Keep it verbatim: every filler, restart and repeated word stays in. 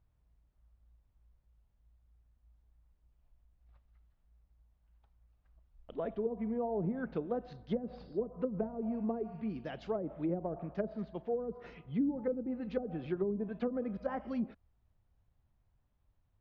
I'd like to welcome you all here to Let's Guess What the Value Might Be. That's right, we have our contestants before us. You are going to be the judges. You're going to determine exactly